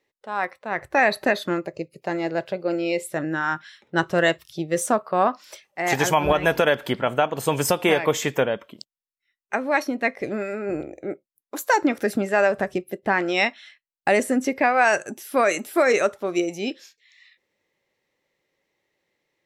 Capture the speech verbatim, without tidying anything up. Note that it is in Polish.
Tak, tak, też, też mam takie pytania, dlaczego nie jestem na, na torebki wysoko. E, Przecież mam ładne torebki, prawda? Bo to są wysokiej tak. jakości torebki. A właśnie tak, mm, ostatnio ktoś mi zadał takie pytanie, ale jestem ciekawa twojej, twojej odpowiedzi.